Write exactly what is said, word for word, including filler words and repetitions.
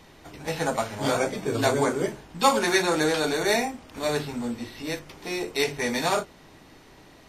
Esa es la página. ¿La repite? La web. doble u doble u doble u punto novecientos cincuenta y siete F menor.